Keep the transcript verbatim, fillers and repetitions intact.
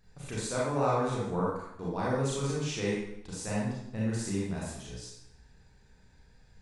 After several hours of work, the wireless was in shape to send and receive messages.